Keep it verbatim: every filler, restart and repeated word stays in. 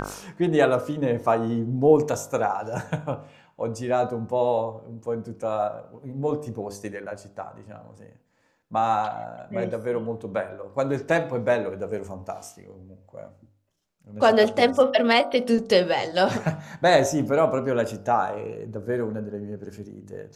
Quindi alla fine fai molta strada. Ho girato un po', un po' in, tutta, in molti posti della città, diciamo, sì. Ma, ma è davvero molto bello. Quando il tempo è bello è davvero fantastico comunque. Quando il tempo permette tutto è bello. Beh sì, però proprio la città è davvero una delle mie preferite.